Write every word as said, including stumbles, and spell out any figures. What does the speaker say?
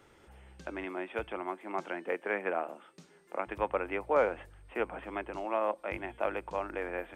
La mínima dieciocho, la máxima treinta y tres grados. Pronóstico para el día jueves. Cielo parcialmente nublado e inestable con leves